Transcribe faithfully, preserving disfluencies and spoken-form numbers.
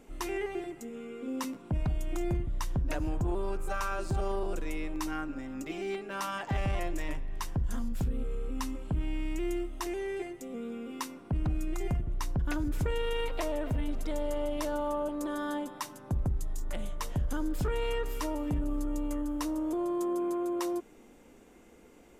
Ndamubudza zori nane ndina ene. I'm free, I'm free every day, all night. Hey, I'm free for you.